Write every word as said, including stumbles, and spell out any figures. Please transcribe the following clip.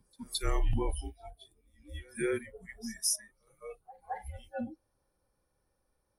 muto cyangwa umugeni, ni ibyari buri wese aha umuhigo